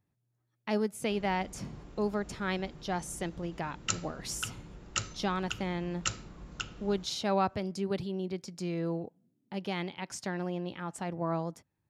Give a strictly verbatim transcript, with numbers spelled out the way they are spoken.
I would say that over time it just simply got worse. Jonathan would show up and do what he needed to do, again, externally in the outside world,